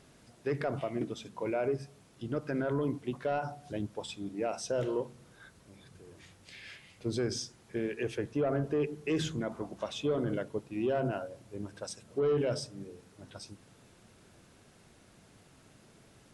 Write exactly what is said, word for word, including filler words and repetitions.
de campamentos escolares, y no tenerlo implica la imposibilidad de hacerlo. Entonces, eh, efectivamente es una preocupación en la cotidiana de, de nuestras escuelas y de nuestras instituciones.